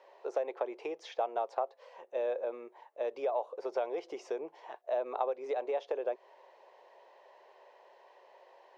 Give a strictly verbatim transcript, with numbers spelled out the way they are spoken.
seine Qualitätsstandards hat, äh, äh, die ja auch sozusagen richtig sind, äh, aber die sie an der Stelle dann